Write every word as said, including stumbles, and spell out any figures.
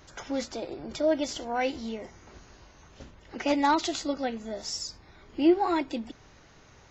twist it until it gets right here. Okay, now it starts to look like this. We want it to be